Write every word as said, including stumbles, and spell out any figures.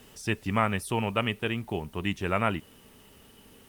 Settimane sono da mettere in conto, dice l'analista.